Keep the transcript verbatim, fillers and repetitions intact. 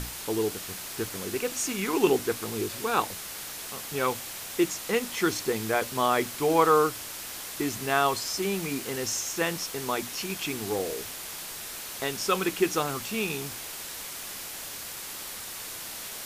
a little bit differently. They get to see you a little differently as well. Uh, you know, it's interesting that my daughter is now seeing me in a sense in my teaching role. And some of the kids on her team